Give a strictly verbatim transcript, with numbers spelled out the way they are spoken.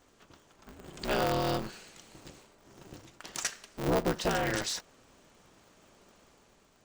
Um, rubber tires.